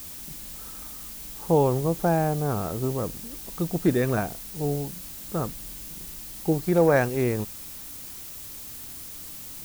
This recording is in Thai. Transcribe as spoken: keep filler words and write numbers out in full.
โหมันก็แฟนอ่ะคือแบบคือกูผิดเองแหละกูแบบกูคิดระแวงเอง